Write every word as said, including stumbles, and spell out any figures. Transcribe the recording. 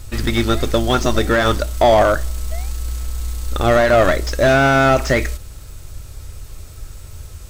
to begin with, but the ones on the ground are. Alright, alright. Uh, I'll take